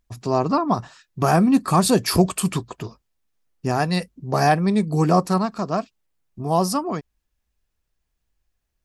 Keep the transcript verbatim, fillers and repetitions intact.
haftalarda ama Bayern Münih karşısında çok tutuktu. Yani Bayern Münih gol atana kadar muazzam oyun.